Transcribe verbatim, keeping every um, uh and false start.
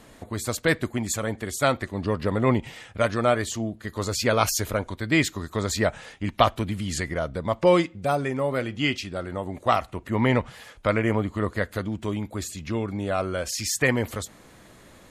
questo aspetto, e quindi sarà interessante con Giorgia Meloni ragionare su che cosa sia l'asse franco-tedesco, che cosa sia il patto di Visegrad. Ma poi dalle nove alle dieci, dalle nove e un quarto più o meno, parleremo di quello che è accaduto in questi giorni al sistema infrastrutturale